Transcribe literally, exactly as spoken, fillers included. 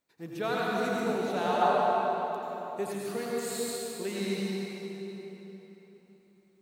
And Jonathan, he pulls out his princely